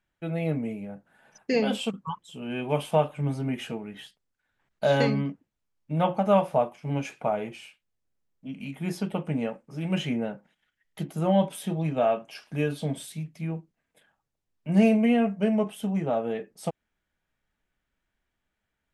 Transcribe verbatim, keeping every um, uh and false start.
eu nem amiga. Sim, Mas pronto, eu gosto de falar com os meus amigos sobre isto. sim, Ahm, Não, porque eu estava a falar com os meus pais e, e queria saber a tua opinião. Imagina que te dão a possibilidade de escolheres um sítio, nem bem, bem uma possibilidade, é só